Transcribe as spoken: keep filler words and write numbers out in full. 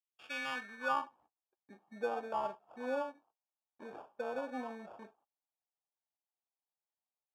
Sinergia de l'Arxiu Històric Municipal.